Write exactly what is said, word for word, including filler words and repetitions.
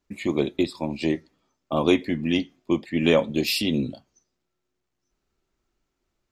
culturels étrangers en République populaire de Chine.